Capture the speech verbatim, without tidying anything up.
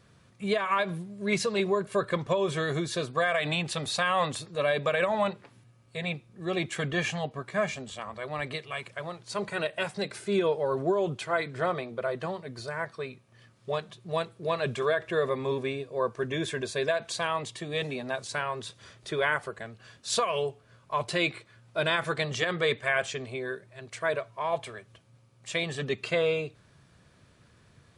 Yeah, I've recently worked for a composer who says, Brad, I need some sounds that I, but I don't want any really traditional percussion sounds. I want to get like, I want some kind of ethnic feel or world trite drumming, but I don't exactly want, want, want a director of a movie or a producer to say, that sounds too Indian, that sounds too African. So I'll take an African djembe patch in here and try to alter it, change the decay,